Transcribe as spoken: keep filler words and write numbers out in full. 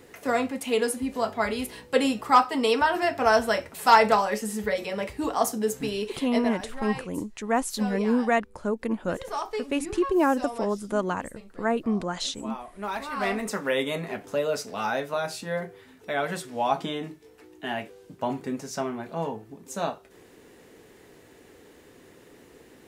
throwing potatoes at people at parties, but he cropped the name out of it, but I was like, five dollars, this is Reagan. Like, who else would this be? Came in a twinkling, right. dressed in so, her yeah. new red cloak and hood, her face peeping out of so the folds of the latter, bright and blushing. Wow. No, I actually wow. ran into Reagan at Playlist Live last year. Like, I was just walking, and I like, bumped into someone, I'm like, oh, what's up?